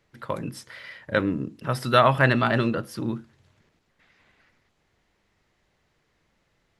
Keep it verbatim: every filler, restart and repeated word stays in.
Coins. Ähm, hast du da auch eine Meinung dazu?